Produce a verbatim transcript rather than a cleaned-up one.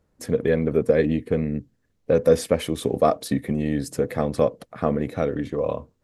And at the end of the day, you can there, there's special sort of apps you can use to count up how many calories you are